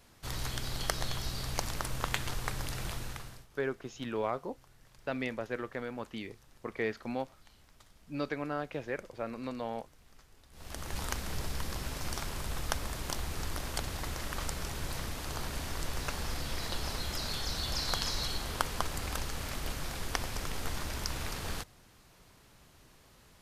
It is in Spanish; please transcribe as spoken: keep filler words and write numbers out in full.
Pero que si lo hago, también va a ser lo que me motive, porque es como, no tengo nada que hacer, o sea, no, no, no.